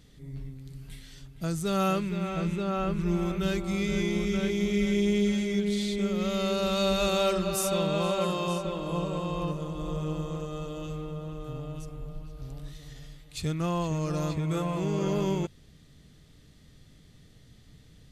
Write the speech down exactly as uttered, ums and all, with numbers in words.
ازم رو نگیر شرمسارم کنارم بمون